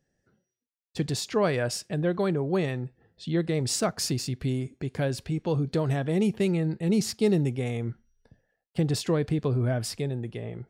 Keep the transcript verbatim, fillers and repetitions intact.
to destroy us, and they're going to win. So your game sucks, C C P, because people who don't have anything in any skin in the game can destroy people who have skin in the game.